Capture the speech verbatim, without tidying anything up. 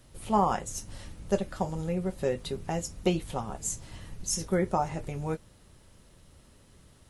flies that are commonly referred to as bee flies. This is a group I have been working